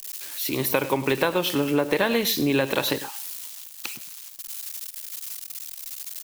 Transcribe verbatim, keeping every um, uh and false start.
sin estar completados los laterales ni la trasera.